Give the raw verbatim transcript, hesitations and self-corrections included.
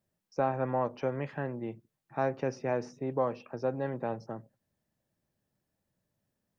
زهرمار چرا می خندی؟ هر کسی هستی باش، ازت نمی ترسم.